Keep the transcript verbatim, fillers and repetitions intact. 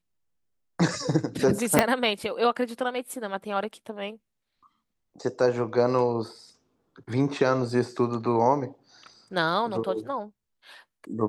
Você tá, Sinceramente, eu, eu acredito na medicina, mas tem hora que também. você tá julgando os vinte anos de estudo do homem, Não, não tô. do, Não. do